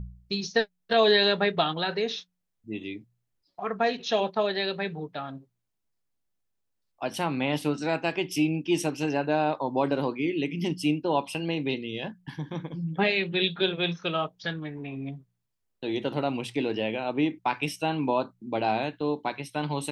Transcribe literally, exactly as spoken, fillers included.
तीसरा हो जाएगा भाई बांग्लादेश। जी जी। और भाई चौथा हो जाएगा भाई भूटान। अच्छा, मैं सोच रहा था कि चीन की सबसे ज्यादा बॉर्डर होगी, लेकिन चीन तो ऑप्शन में ही भी नहीं है। भाई बिल्कुल बिल्कुल ऑप्शन में नहीं है। तो ये तो थोड़ा मुश्किल हो जाएगा। अभी पाकिस्तान बहुत बड़ा है, तो पाकिस्तान हो